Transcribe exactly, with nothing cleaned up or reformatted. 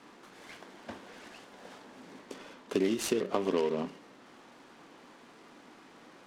крейсер аврора